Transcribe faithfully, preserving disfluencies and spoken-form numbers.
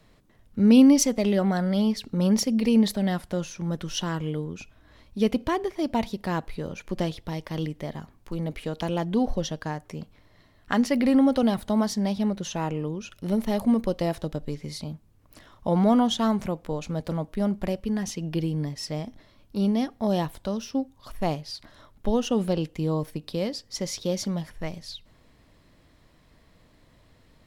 Μην είσαι τελειομανής, μην συγκρίνεις τον εαυτό σου με τους άλλους, γιατί πάντα θα υπάρχει κάποιος που τα έχει πάει καλύτερα, που είναι πιο ταλαντούχος σε κάτι. Αν συγκρίνουμε τον εαυτό μας συνέχεια με τους άλλους, δεν θα έχουμε ποτέ αυτοπεποίθηση. Ο μόνος άνθρωπος με τον οποίο πρέπει να συγκρίνεσαι είναι ο εαυτός σου χθες. Πόσο βελτιώθηκες σε σχέση με χθες.